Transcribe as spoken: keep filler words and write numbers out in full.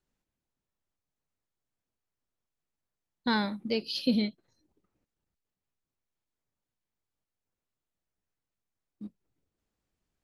हाँ देखिए।